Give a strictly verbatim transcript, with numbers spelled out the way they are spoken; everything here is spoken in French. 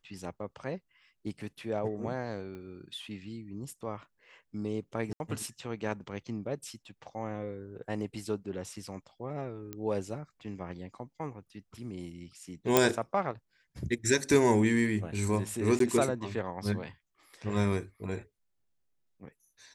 suis à peu près et que tu as au Mhm. moins euh, suivi une histoire. Mais par exemple, si tu regardes Breaking Bad, si tu prends euh, un épisode de la saison trois euh, au hasard, tu ne vas rien comprendre. Tu te dis, mais c'est de quoi Ouais, ça parle? exactement, oui, oui, oui, Ouais, je c'est vois. Je c'est- vois de c'est quoi ça tu la parles. différence, Ouais, ouais. ouais, ouais, ouais. Ouais.